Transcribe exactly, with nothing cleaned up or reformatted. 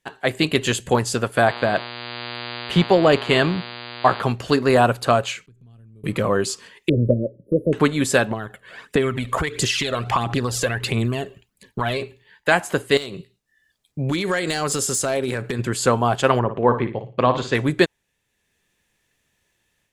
I think it just points to the fact that people like him are completely out of touch with modern moviegoers. In that, just like what you said, Mark, they would be quick to shit on populist entertainment, right? That's the thing. We right now as a society have been through so much. I don't want to bore people, but I'll just say we've been